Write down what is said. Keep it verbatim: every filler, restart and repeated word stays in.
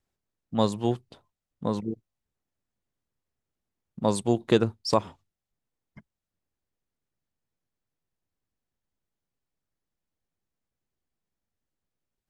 مظبوط. مظبوط. مظبوط كده صح.